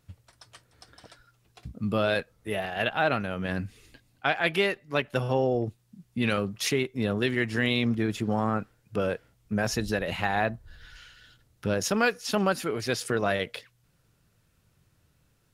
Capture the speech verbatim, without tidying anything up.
But yeah, I, I don't know, man. I, I get like the whole, you know, shape, you know, live your dream, do what you want, but message that it had. But so much, so much of it was just for like,